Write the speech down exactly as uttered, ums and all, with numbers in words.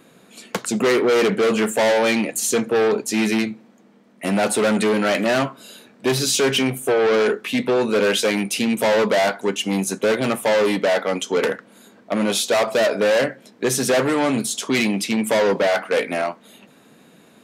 It's a great way to build your following. It's simple, it's easy, and that's what I'm doing right now. This is searching for people that are saying team follow back, which means that they're going to follow you back on Twitter. I'm going to stop that there. This is everyone that's tweeting team follow back right now.